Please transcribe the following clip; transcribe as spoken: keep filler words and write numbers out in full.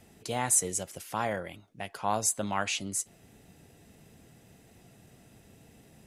gases of the firing that caused the Martians